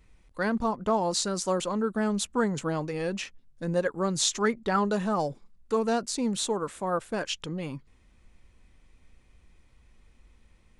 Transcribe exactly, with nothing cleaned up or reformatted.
Grandpop Dawes says there's underground springs round the edge, and that it runs straight down to hell, though that seems sort of far-fetched to me.